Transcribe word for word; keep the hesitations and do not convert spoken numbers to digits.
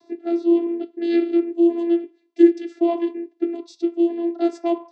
Personen mit mehreren Wohnungen gilt die vorwiegend benutzte Wohnung als Haupt